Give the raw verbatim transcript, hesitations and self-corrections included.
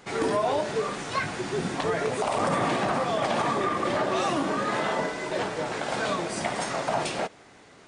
Roll? All right.